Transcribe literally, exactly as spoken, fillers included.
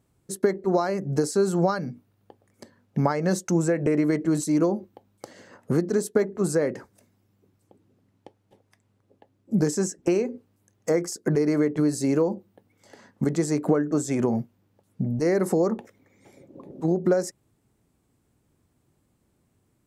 respect to y, this is one. Minus two z derivative is zero. With respect to z, this is a, x derivative is zero, which is equal to zero. Therefore, two plus